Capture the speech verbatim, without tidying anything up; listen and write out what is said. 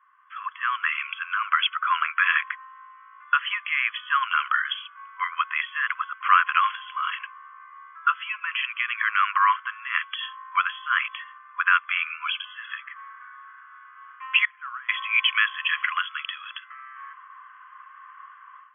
Hotel names and numbers for calling back. A few gave cell numbers, or what they said was a private office line. A few mentioned getting her number off the net or the site without being more specific. Pearson erased each message after listening to it.